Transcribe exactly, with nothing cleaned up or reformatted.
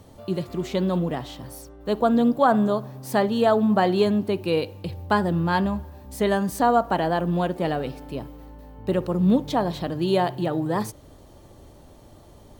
y destruyendo murallas. De cuando en cuando salía un valiente que, espada en mano, se lanzaba para dar muerte a la bestia, pero por mucha gallardía y audacia